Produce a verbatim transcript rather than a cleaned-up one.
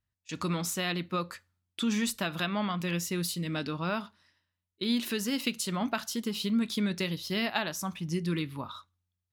Je commençais à l'époque tout juste à vraiment m'intéresser au cinéma d'horreur, et il faisait effectivement partie des films qui me terrifiaient à la simple idée de les voir.